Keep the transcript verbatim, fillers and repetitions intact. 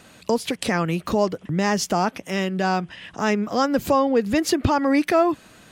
Ulster County called Mastock, and um, I'm on the phone with Vincent Pomarico.